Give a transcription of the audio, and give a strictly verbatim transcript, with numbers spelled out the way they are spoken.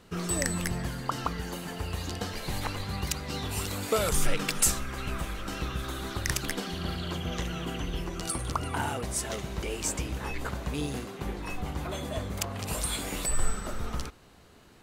Perfect. Oh, it's so tasty like me.